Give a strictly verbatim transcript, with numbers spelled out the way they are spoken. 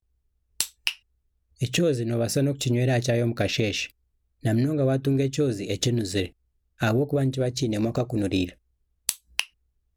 Ekyozi noobaasa n'okukinywera aha caayi omu kasheeshe, na munonga waatunga ekyozi ekinuzire ahabw'okuba nikiba kiinemu akakunuriira.